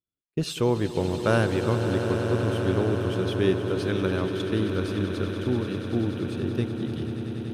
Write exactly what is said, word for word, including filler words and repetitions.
Kes soovib oma päevi rahulikult kodus või looduses veeta, selle jaoks Keilas ilmselt suuri puudusi ei tekigi.